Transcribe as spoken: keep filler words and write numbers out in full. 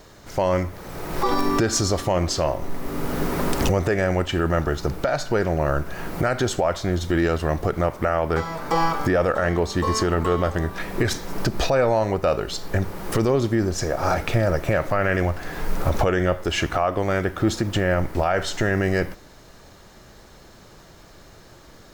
fun. This is a fun song. One thing I want you to remember is the best way to learn, not just watching these videos where I'm putting up now the, the other angle so you can see what I'm doing with my fingers, is to play along with others. And for those of you that say, I can't, I can't find anyone, I'm putting up the Chicagoland Acoustic Jam, live streaming it.